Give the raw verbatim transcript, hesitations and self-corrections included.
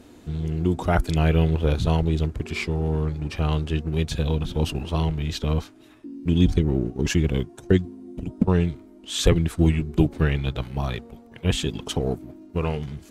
New crafting items, that's zombies, I'm pretty sure. New challenges, new intel, that's also zombie stuff. New leap table works. You got a Craig blueprint, seventy-four U blueprint, and the modded blueprint. That shit looks horrible. But um,